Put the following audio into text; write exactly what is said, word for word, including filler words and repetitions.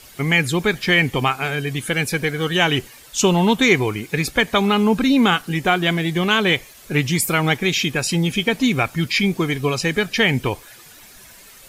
mezzo per cento, ma eh, le differenze territoriali sono notevoli. Rispetto a un anno prima, l'Italia meridionale registra una crescita significativa, più cinque virgola sei per cento,